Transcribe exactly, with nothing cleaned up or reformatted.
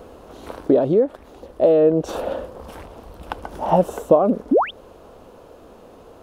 we are here and have fun.